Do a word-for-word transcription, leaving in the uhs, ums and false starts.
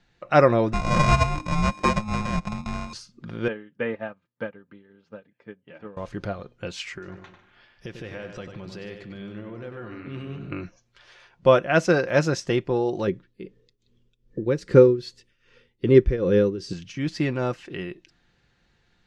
I don't know. They they have better beers that could yeah. throw off your palate. That's true. If, if they had like, like Mosaic Moon or whatever. Mm-hmm. Mm-hmm. But as a as a staple, like West Coast India Pale Ale, this is juicy enough. It